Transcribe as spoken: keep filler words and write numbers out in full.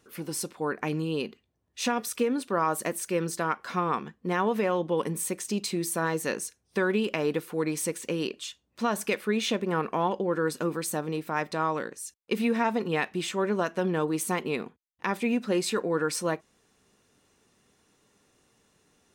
for the support I need. Shop Skims bras at skims dot com, now available in sixty-two sizes, thirty A to forty-six H. Plus, get free shipping on all orders over seventy-five dollars. If you haven't yet, be sure to let them know we sent you. After you place your order, select